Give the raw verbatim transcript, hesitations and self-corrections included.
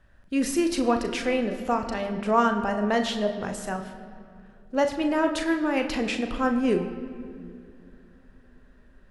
You see to what a train of thought I am drawn by the mention of myself. Let me now turn my attention upon you.